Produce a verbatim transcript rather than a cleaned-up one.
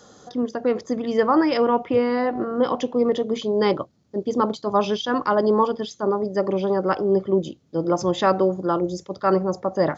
że tak powiem, w cywilizowanej Europie my oczekujemy czegoś innego. Ten pies ma być towarzyszem, ale nie może też stanowić zagrożenia dla innych ludzi, do, dla sąsiadów, dla ludzi spotkanych na spacerach.